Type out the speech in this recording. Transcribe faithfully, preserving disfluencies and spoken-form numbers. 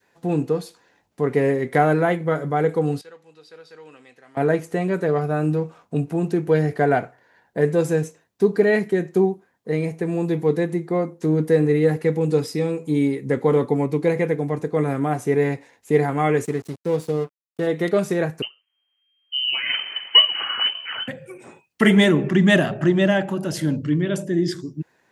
puntos, porque cada like va- vale como un cero punto cero cero uno. Mientras más likes tenga, te vas dando un punto y puedes escalar. Entonces, ¿tú crees que tú, en este mundo hipotético, tú tendrías qué puntuación y de acuerdo a cómo tú crees que te comportes con los demás, si eres, si eres amable, si eres chistoso, ¿qué, qué consideras tú? Primero, primera, primera acotación, primer asterisco.